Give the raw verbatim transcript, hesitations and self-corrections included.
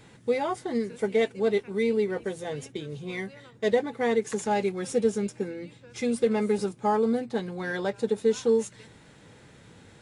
We often forget what it really represents being here, a democratic society where citizens can choose their members of parliament and where elected officials